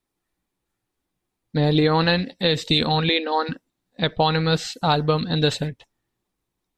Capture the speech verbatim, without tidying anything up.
"Me Leonin" is the only non-eponymous album in the set.